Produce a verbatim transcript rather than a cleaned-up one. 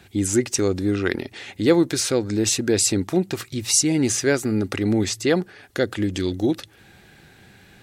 язык телодвижения. Я выписал для себя семь пунктов, и все они связаны напрямую с тем, как люди лгут,